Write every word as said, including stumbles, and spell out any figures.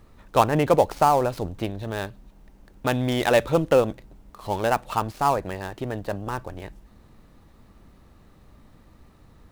ก่อนหน้านี้ก็บอกเศร้าแล้วสมจริงใช่ไหมมันมีอะไรเพิ่มเติมของระดับความเศร้าอีกไหมฮะที่มันจะมากกว่านี้